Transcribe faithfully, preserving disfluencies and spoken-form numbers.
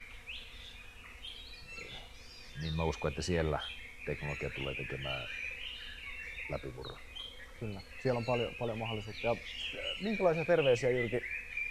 niin mä uskon, että siellä teknologia tulee tekemään läpimurron. Kyllä, siellä on paljon, paljon mahdollisuuksia. Minkälaisia terveisiä, Jyrki,